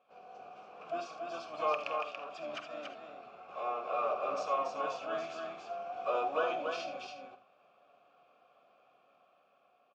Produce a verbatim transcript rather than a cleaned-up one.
This, this was on National T V on uh, Unsolved Mysteries. Uh, Lane, Lane.